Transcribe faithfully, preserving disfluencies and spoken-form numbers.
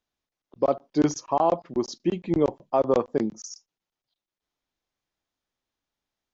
But this heart was speaking of other things.